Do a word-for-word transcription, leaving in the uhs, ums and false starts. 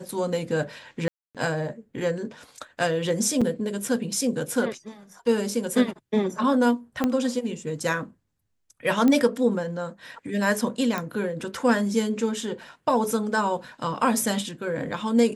做那个人呃人呃人性的那个测评，性格测评，嗯对性格测评。嗯然后呢，他们都是心理学家。然后那个部门呢，原来从一两个人就突然间就是暴增到呃二三十个人，然后那